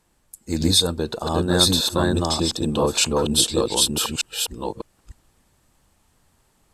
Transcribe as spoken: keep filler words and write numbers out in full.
Elisabeth Arnert war Mitglied im Deutschen Künstler- und Künstlerbund.